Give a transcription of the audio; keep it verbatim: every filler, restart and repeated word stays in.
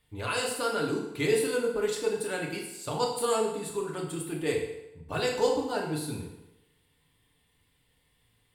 న్యాయస్థానాలు కేసులను పరిష్కరించడానికి సంవత్సరాలు తీసుకుంటడం చూస్తుంటే భలే కోపంగా అనిపిస్తుంది.